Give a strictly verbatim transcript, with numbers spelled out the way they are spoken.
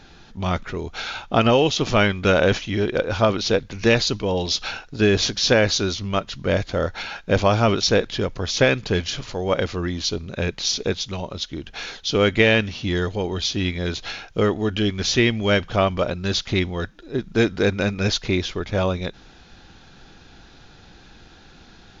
macro. And I also found that if you have it set to decibels, the success is much better. If I have it set to a percentage, for whatever reason, it's it's not as good. So again, here what we're seeing is we're doing the same webcam, but in this case we're in, in this case we're telling it